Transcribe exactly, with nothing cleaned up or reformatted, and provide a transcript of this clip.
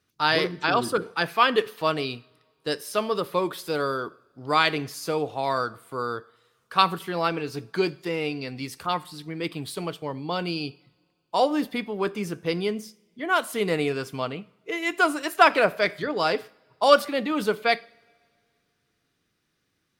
I I also I find it funny that some of the folks that are riding so hard for conference realignment is a good thing, and these conferences are going to be making so much more money. All these people with these opinions, you're not seeing any of this money. It, it doesn't. It's not going to affect your life. All it's going to do is affect